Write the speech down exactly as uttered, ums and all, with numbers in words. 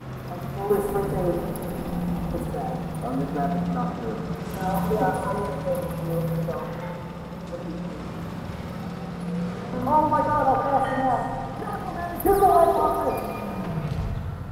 Always something that's bad. On this map, it's not good. No, yeah, I'm going to say it's good. Oh my god, I'll pass him out. Here's what I want.